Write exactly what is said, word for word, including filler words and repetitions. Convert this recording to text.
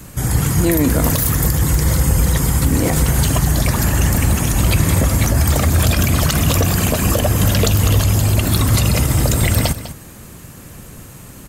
There we go. Yeah.